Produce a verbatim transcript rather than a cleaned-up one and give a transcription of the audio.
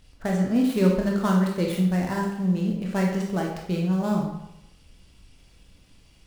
Presently, she opened the conversation by asking me if I disliked being alone.